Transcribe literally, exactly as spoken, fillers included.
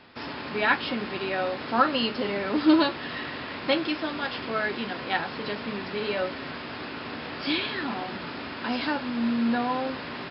reaction video for me to do. Thank you so much for, you know, yeah, suggesting this video. Damn, I have no